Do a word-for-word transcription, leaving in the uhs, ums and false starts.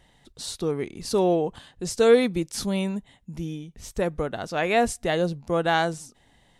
story. So the story between the stepbrothers, so I guess they are just brothers